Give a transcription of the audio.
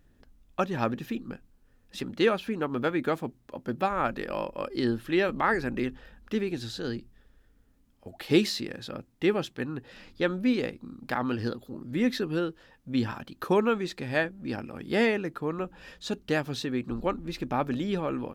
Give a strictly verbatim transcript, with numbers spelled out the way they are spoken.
Og det har vi det fint med. Så, jamen, det er også fint nok, men hvad vi gør for at bevare det og, og æde flere markedsandele, det er vi ikke interesseret i. Okay, siger jeg så. Det var spændende. Jamen, vi er en gammel hæderkronet virksomhed. Vi har de kunder, vi skal have. Vi har loyale kunder. Så derfor ser vi ikke nogen grund. Vi skal bare vedligeholde vores